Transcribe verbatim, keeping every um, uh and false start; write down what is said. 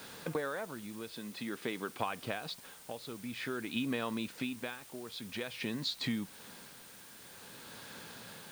Wherever you listen to your favorite podcast. Also, be sure to email me feedback or suggestions to